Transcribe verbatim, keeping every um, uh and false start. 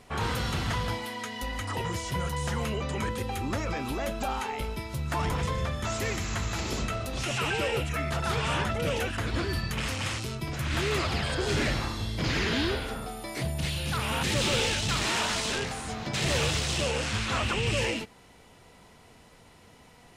Live and let die. Fight.